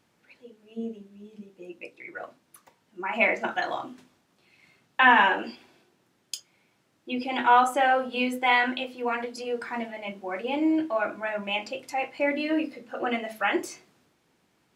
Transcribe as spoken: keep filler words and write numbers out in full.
really, really, really big victory robe. My hair is not that long. Um, you can also use them if you want to do kind of an Edwardian or romantic type hairdo. You could put one in the front